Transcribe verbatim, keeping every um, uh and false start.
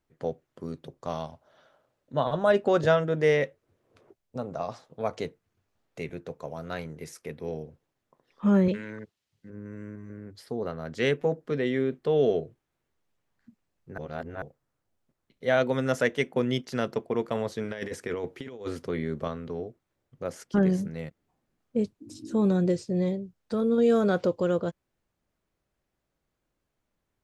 ポップとか、まああんまりこうジャンルでなんだ分けてるとかはないんですけど、はい。うん、うーんそうだな、J-ポップ で言うと、なないや、ごめんなさい、結構ニッチなところかもしれないですけど、ピローズというバンドが好きはい。ですね。え、そうなんですね。どのようなところが